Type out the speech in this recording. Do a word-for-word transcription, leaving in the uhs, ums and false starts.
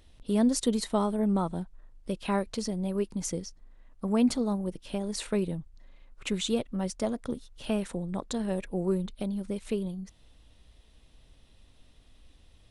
He understood his father and mother, their characters and their weaknesses, and went along with a careless freedom, which was yet most delicately careful not to hurt or wound any of their feelings.